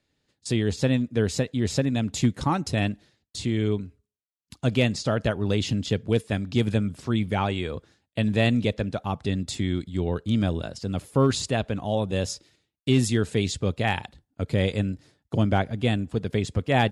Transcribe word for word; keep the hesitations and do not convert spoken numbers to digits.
So you're sending they're set, you're sending them to content to, again, start that relationship with them, give them free value, and then get them to opt into your email list. And the first step in all of this is your Facebook ad. Okay, and going back again with the Facebook ad,